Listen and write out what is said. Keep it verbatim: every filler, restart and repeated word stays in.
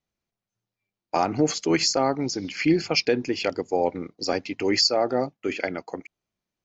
Bahnhofsdurchsagen sind viel verständlicher geworden, seit die Durchsager durch eine Computer